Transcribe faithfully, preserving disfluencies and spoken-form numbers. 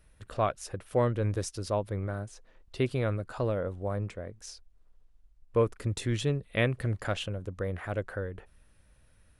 Clots had formed in this dissolving mass, taking on the color of wine dregs. Both contusion and concussion of the brain had occurred.